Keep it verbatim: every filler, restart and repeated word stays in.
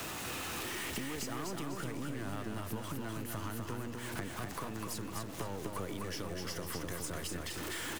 Die U S A und die Ukraine haben nach wochenlangen Verhandlungen ein Abkommen zum Abbau ukrainischer Rohstoffe unterzeichnet.